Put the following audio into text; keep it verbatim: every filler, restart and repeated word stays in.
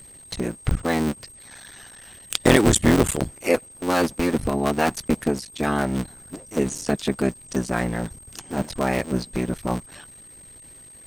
to print. And it was beautiful. It was beautiful. Well, that's because John is such a good designer. That's why it was beautiful.